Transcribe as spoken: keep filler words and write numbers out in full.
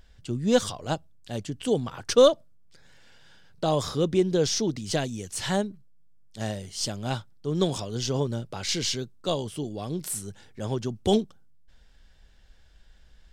就约好了，哎，就坐马车到河边的树底下野餐。哎，想啊，都弄好的时候呢，把事实告诉王子，然后就嘣，